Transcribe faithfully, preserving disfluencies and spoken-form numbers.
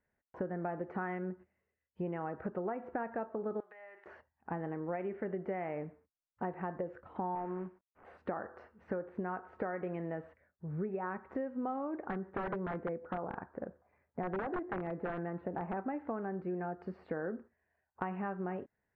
So then by the time, you know, I put the lights back up a little bit and then I'm ready for the day, I've had this calm start. So it's not starting in this reactive mode. I'm starting my day proactive. Now, the other thing I do, I mentioned, I have my phone on Do Not Disturb. I have my